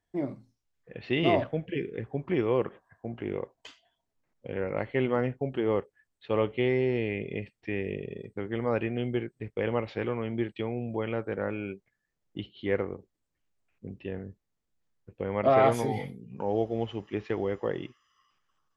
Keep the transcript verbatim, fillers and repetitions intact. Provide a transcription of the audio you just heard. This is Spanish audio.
Mío. Eh, Sí, es No, cumpli- es cumplidor, es cumplidor. La verdad es que el man es cumplidor. Solo que este, creo que el Madrid no invir- después de Marcelo no invirtió en un buen lateral izquierdo, ¿me entiendes? Después de ah, Marcelo no, sí. no hubo como suplir ese hueco ahí.